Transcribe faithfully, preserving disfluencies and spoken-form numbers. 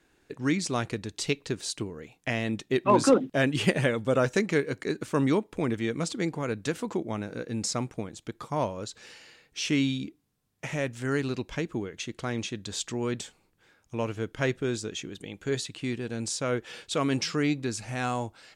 It reads like a detective story, and it oh, was, good. and yeah, but I think uh, from your point of view, it must have been quite a difficult one in some points because she had very little paperwork. She claimed she'd destroyed a lot of her papers, that she was being persecuted, and so so I'm intrigued as how